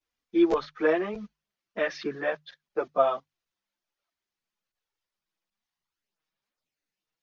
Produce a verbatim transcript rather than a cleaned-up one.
he was planning as he left the bar.